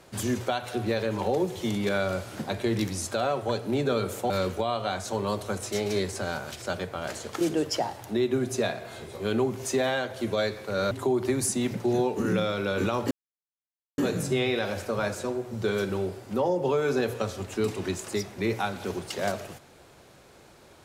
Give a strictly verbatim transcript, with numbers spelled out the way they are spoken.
du parc Rivière-Émeraude qui euh, accueille des visiteurs vont être mis dans un fonds, euh, voire à son entretien et sa, sa réparation. Les deux tiers. Les deux tiers. Il y a un autre tiers qui va être euh, de côté aussi pour l'entretien et la restauration de nos nombreuses infrastructures touristiques, les haltes routières, tout.